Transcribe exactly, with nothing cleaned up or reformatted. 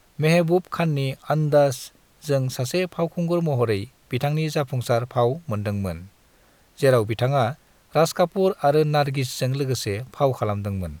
महबूब खाननि अंदाज जों सासे फावखुंगुर महरै बिथांनि जाफुंसार फाव मोनदोंमोन, जेराव बिथाङा राज कापूर आरो नारगिसजों लोगोसे फाव खालामदोंमोन।